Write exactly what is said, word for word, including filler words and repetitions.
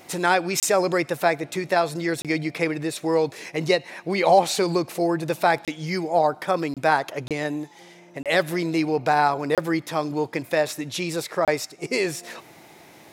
Tonight, we celebrate the fact that two thousand years ago you came into this world, and yet we also look forward to the fact that you are coming back again, and every knee will bow and every tongue will confess that Jesus Christ is